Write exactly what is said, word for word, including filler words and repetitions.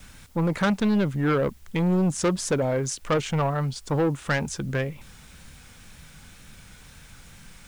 On the continent of Europe, England subsidized Prussian arms to hold France at bay.